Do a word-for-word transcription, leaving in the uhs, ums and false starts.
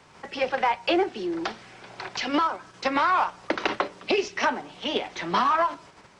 Appear for that interview tomorrow. Tomorrow? He's coming here tomorrow?